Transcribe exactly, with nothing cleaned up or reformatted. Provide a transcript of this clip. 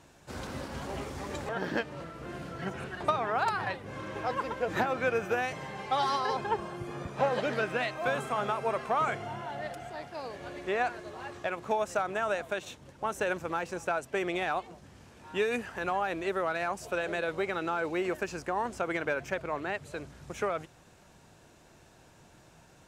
All right. How good is that? Oh, how good was that? First time up, what a pro. Oh, that's so cool. Yeah. And of course, um, now that fish, once that information starts beaming out, you and I and everyone else, for that matter, we're going to know where your fish has gone, so we're going to be able to trap it on maps, and we're sure I've